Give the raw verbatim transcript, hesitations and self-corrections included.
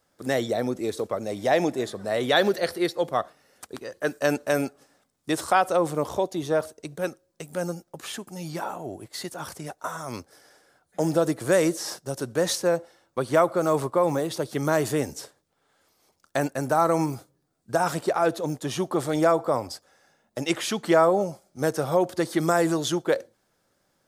Nee, jij moet eerst ophangen. Nee, jij moet eerst op. Nee, jij moet echt eerst ophangen. En, en, en dit gaat over een God die zegt, ik ben, ik ben op zoek naar jou. Ik zit achter je aan. Omdat ik weet dat het beste wat jou kan overkomen is dat je mij vindt. En, en daarom daag ik je uit om te zoeken van jouw kant. En ik zoek jou met de hoop dat je mij wil zoeken.